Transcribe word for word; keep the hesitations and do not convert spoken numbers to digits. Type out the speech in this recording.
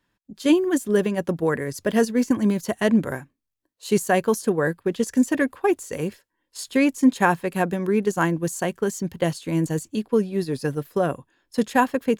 Jane was living at the Borders but has recently moved to Edinburgh. She cycles to work, which is considered quite safe. Streets and traffic have been redesigned with cyclists and pedestrians as equal users of the flow, so traffic